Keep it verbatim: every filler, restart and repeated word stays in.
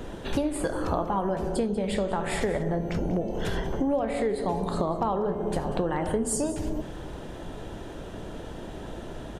因此核爆论渐渐受到世人的瞩目。若是从核爆论角度来分析，